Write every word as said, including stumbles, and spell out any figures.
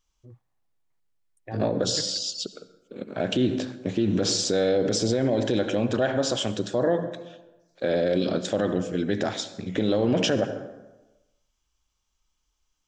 يعني اه بس ممكن. اكيد اكيد، بس بس زي ما قلت لك، لو انت رايح بس عشان تتفرج، آه، لا اتفرج في البيت احسن، يمكن لو الماتش هيبقى